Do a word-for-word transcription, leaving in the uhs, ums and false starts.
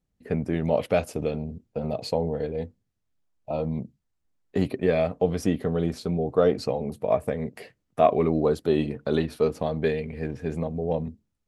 can do much better than than that song really. Um, he yeah, obviously he can release some more great songs, but I think that will always be, at least for the time being, his his number one.